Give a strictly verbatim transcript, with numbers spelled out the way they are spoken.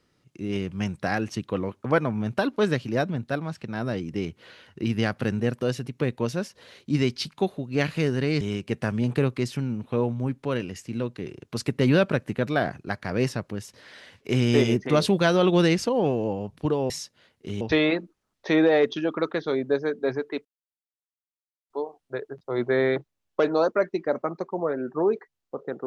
eh, mental, psicológico, bueno, mental, pues de agilidad mental más que nada y de, y de aprender todo ese tipo de cosas. Y de chico jugué ajedrez, eh, que también creo que es un juego muy por el estilo que, pues que te ayuda a practicar la, la cabeza, pues. Sí, Eh, ¿tú has sí, jugado algo de eso o puro... eh, sí, sí, de hecho yo creo que soy de ese, de ese tipo, de- soy de, pues no de practicar tanto como el Rubik, porque el